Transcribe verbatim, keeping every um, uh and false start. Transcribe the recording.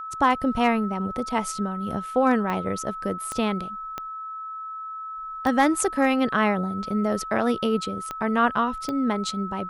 by comparing them with the testimony of foreign writers of good standing. Events occurring in Ireland in those early ages are not often mentioned by